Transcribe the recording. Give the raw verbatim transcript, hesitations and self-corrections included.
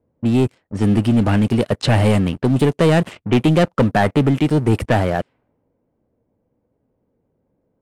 ये जिंदगी निभाने के लिए अच्छा है या नहीं। तो मुझे लगता है यार डेटिंग ऐप कंपैटिबिलिटी तो देखता है यार।